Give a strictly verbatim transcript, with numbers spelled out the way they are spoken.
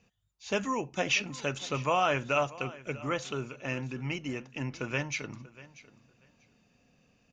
Several patients have survived after aggressive and immediate intervention.